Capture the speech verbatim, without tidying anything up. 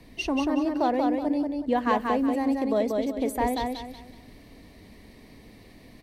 شما هم یه کارایی میکنه یا حرفایی میزنه که باعث بشه پسرش